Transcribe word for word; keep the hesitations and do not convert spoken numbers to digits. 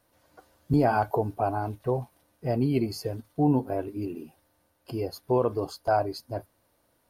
Mia akompananto eniris en unu el ili, kies pordo staris ne